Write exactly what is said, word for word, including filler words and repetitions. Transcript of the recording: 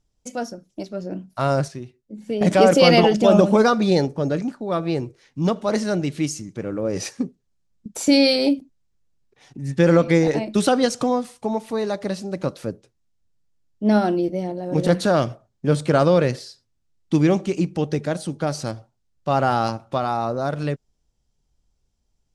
esposo, mi esposo. Ah, sí. Sí, Es que a yo ver, estoy en el cuando, cuando último. juega bien, cuando alguien juega bien, no parece tan difícil, pero lo es. Sí, Pero lo sí. que, Ay, ¿tú sabías cómo, cómo fue la creación de Codfed? no, ni idea, la verdad. Muchacha, los creadores tuvieron que hipotecar su casa para, para darle